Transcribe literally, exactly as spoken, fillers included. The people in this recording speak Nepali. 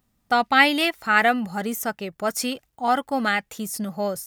तपाईँले फारम भरिसकेपछि अर्कोमा थिच्नुहोस्।